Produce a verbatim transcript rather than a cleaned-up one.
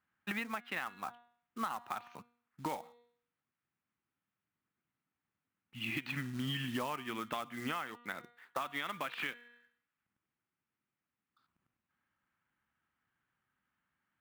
Bir makinem var. Ne yaparsın? Go. yedi milyar yılı. Daha dünya yok nerede? Daha dünyanın başı.